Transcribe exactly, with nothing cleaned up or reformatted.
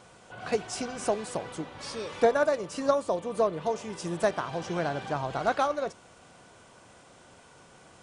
可以轻松守住。是。对，那在你轻松守住之后，你后续其实再打后续会来的比较好打。那刚刚那个。